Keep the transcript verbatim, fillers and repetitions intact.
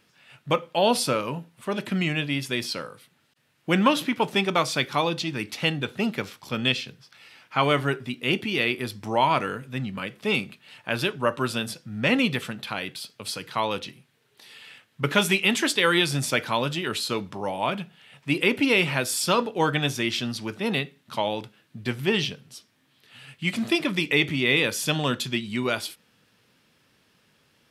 but also for the communities they serve. When most people think about psychology, they tend to think of clinicians. However, the A P A is broader than you might think, as it represents many different types of psychology. Because the interest areas in psychology are so broad, the A P A has sub-organizations within it called divisions. You can think of the A P A as similar to the U S